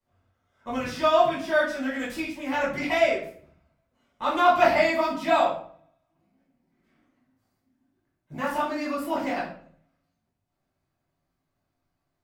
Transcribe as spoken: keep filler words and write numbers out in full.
I'm going to show up in church and they're going to teach me how to behave. I'm not behave, I'm Joe. And that's how many of us look at it.